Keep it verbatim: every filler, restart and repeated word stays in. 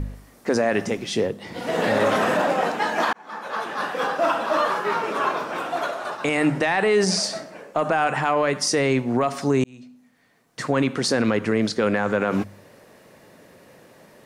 because I had to take a shit. And that is about how I'd say roughly twenty percent of my dreams go now that I'm